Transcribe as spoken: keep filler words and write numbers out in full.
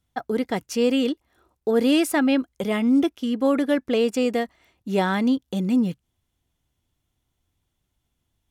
ഒരു കച്ചേരിയിൽ ഒരേസമയം രണ്ട് കീബോർഡുകൾ പ്ലേ ചെയ്ത് യാനി എന്നെ ഞെ